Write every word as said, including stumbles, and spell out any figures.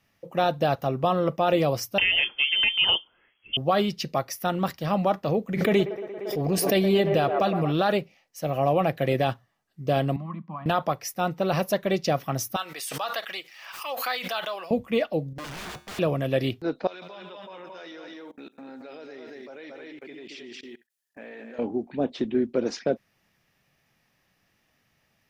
وکړه د طالبانو لپاره یو ستر وایي چې پاکستان مخکې هم ورته هوکړې کړي خو وروسته یې د پل ملارې سرغړونه کړې ده. د نوموړي په وینا پاکستان تل هڅه کړې چې افغانستان بې ثباته کړي او ښایي دا ډول هوکړې او پایله لري. د طالبان لپاره دا یو یو دغه دی برای کې شي حکومت چې دوی پر اساس